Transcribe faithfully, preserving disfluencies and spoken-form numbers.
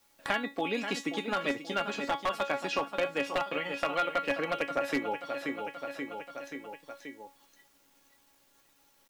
Κάνει πολύ ελκυστική την Αμερική να πεις ότι θα πάω, θα καθίσω πέντε εφτά χρόνια και θα βγάλω κάποια χρήματα και θα φύγω.